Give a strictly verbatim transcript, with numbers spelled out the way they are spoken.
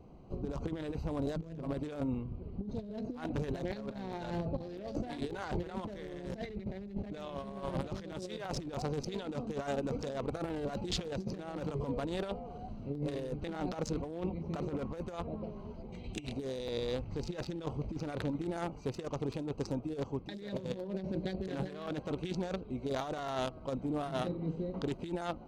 de los crímenes de lesa humanidad que se cometieron antes de la dictadura. Y nada, esperamos que los, los genocidas y los asesinos, los que, los que apretaron el gatillo y asesinaron a nuestros compañeros, eh, tengan cárcel común, cárcel perpetua, y que se siga haciendo justicia en Argentina, se siga construyendo este sentido de justicia que, que nos dio Néstor Kirchner y que ahora continúa Cristina.